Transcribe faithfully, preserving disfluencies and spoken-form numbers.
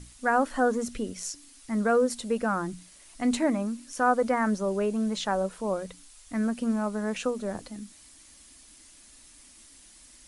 Ralph held his peace, and rose to be gone, and turning saw the damsel wading the shallow ford, and looking over her shoulder at him.